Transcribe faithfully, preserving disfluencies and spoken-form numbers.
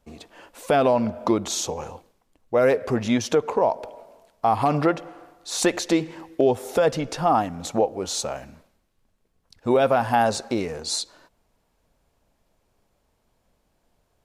seed fell on good soil, where it produced a crop, a hundred, sixty, or thirty times what was sown. Whoever has ears,